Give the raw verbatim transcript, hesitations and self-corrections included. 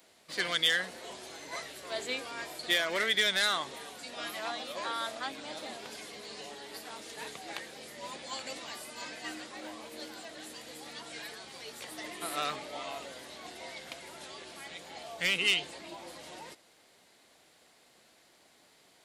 In one year. Was he? Yeah, what are we doing now? Um, Haunted Mansion. Uh-oh. Hey.